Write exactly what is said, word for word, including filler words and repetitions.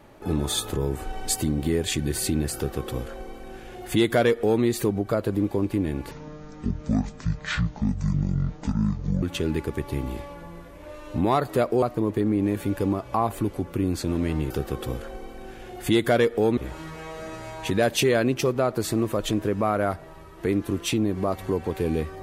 un ostrov, stingher și de sine stătător. Fiecare om este o bucată din continent, o părticică din întregul cel de căpetenie. Moartea o lată-mă pe mine, fiindcă mă aflu cuprins în omenii stătător. Fiecare om, și de aceea niciodată să nu faci întrebarea pentru cine bat clopotele